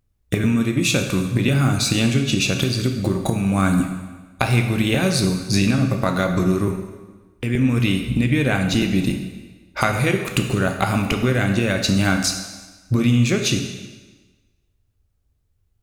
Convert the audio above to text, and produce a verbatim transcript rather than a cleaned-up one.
Ebimuri bishatu biri ahansi y'enjoki ishatu eziri kuguruka omu mwanya. Ahaiguru yazo ziine amapapa ga bururu. Ebimuri n'ebyerangi ibiri. Hariho erikutukura aha mutwe gw'erangi ya kinyaatsi. Buri njoki